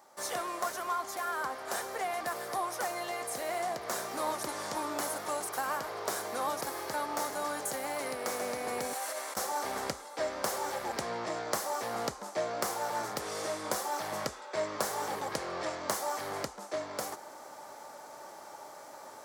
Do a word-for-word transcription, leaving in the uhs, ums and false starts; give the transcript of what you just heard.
Чем больше молчать, время уже не летит. Нужно уметь отпускать, нужно кому-то уйти.